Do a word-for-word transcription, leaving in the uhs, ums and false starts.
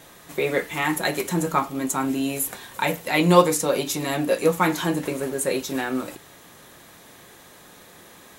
favorite pants. I get tons of compliments on these. I, I know they're still H and M. You'll find tons of things like this at H and M.